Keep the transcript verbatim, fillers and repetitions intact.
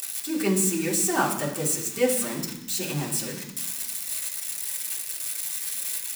"You can see yourself that this is different," she answered.